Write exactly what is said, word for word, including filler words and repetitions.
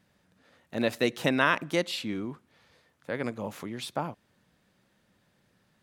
And if they cannot get you, they're going to go for your spouse.